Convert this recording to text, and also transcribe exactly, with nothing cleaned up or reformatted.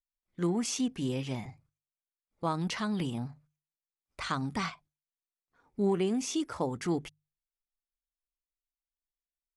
卢惜别人，王昌龄，唐代。武陵溪口筑